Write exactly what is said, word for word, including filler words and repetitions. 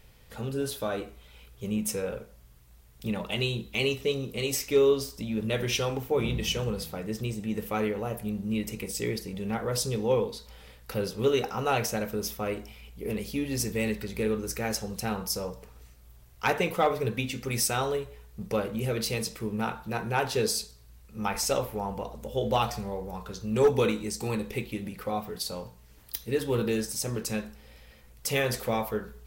come to this fight. You need to, you know, any anything, any skills that you have never shown before, you need to show in this fight. This needs to be the fight of your life. You need to take it seriously. Do not rest on your laurels. Because really, I'm not excited for this fight. You're in a huge disadvantage because you got to go to this guy's hometown. So I think Crawford's going to beat you pretty soundly, but you have a chance to prove not not not just myself wrong, but the whole boxing world wrong, because nobody is going to pick you to beat Crawford. So it is what it is. December tenth, Terence Crawford